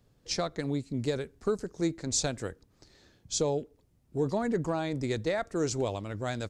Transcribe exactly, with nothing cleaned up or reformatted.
chuck and we can get it perfectly concentric. So we're going to grind the adapter as well. I'm going to grind the